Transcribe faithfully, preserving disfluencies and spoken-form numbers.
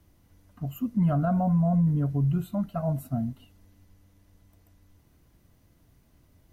Pour soutenir l'amendement numéro deux cent quarante-cinq.